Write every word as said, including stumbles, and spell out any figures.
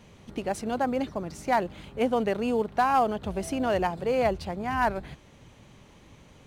sino también es comercial, es donde Río Hurtado, nuestros vecinos de Las Breas, el Chañar,